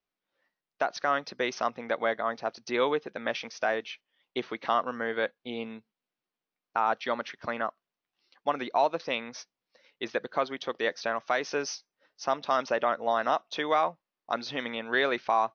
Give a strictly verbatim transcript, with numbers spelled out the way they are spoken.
That's going to be something that we're going to have to deal with at the meshing stage if we can't remove it in uh, geometry cleanup. One of the other things is that because we took the external faces, sometimes they don't line up too well. I'm zooming in really far,